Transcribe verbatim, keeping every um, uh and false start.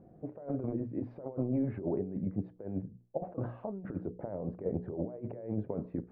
Fandom is, is so unusual in that you can spend often hundreds of pounds getting to away games once you've